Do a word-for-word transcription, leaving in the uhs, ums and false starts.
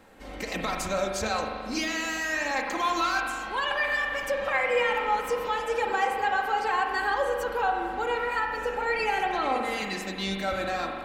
Getting back to the hotel. Yeah! Come on, lads! Whatever happened to party animals? Sie freuen sich am meisten darauf, heute Abend nach Hause zu kommen. Whatever happened to party animals? Staying in is the new going out.